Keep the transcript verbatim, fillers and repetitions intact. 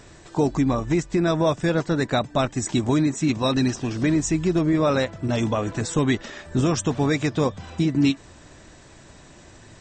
Колку има вистина во аферата дека партиски војници и владини службеници ги добивале најубавите соби, зошто повеќето идни